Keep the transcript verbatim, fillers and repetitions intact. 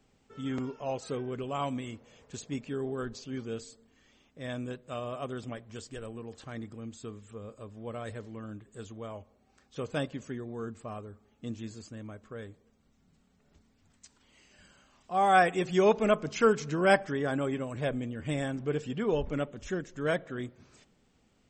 you also would allow me to speak your words through this, and that uh, others might just get a little tiny glimpse of uh, of what I have learned as well. So thank you for your word, Father. In Jesus' name I pray. All right, if you open up a church directory, I know you don't have them in your hand, but if you do open up a church directory,